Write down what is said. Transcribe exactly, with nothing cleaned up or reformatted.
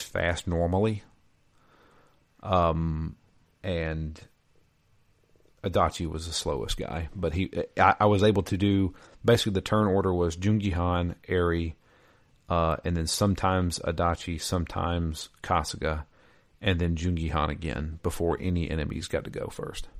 fast normally. Um, and Adachi was the slowest guy, but he, I, I was able to do, basically the turn order was Jungihan, Eri, uh, and then sometimes Adachi, sometimes Kasuga, and then Jungihan again before any enemies got to go first.